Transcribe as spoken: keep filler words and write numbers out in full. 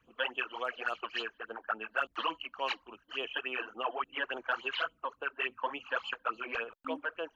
będzie z uwagi na to, że jest jeden kandydat. Drugi konkurs, jeżeli jest znowu jeden kandydat, to wtedy komisja przekazuje kompetencje